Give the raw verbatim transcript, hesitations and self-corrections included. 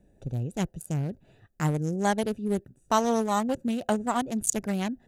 today's episode. I would love it if you would follow along with me over on Instagram.